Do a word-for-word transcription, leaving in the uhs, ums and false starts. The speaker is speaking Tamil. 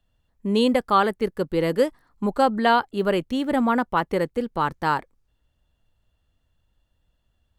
நீண்ட காலத்திற்குப் பிறகு, முகப்லா இவரை தீவிரமான பாத்திரத்தில் பார்த்தார்.